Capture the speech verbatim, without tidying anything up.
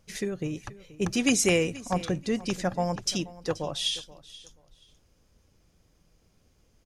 Fury est divisée entre deux différents types de roches.